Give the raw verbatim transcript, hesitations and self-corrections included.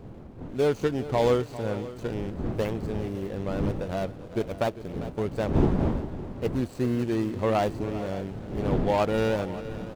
there are certain colors and certain things in the environment that have good effects in it. For example, if you see the horizon and, you know, water and